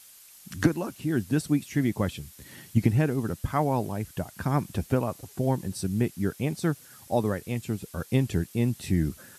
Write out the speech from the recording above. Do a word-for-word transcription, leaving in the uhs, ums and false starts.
Good luck. Here's this week's trivia question. You can head over to powwow life dot com to fill out the form and submit your answer. All the right answers are entered into